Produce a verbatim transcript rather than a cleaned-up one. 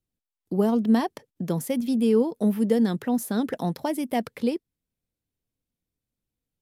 World Map, dans cette vidéo, on vous donne un plan simple en trois étapes clés